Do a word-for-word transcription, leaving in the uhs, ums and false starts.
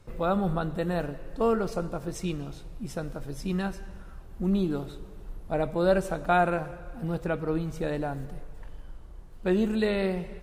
Podamos mantener todos los santafesinos y santafesinas unidos para poder sacar a nuestra provincia adelante. Pedirle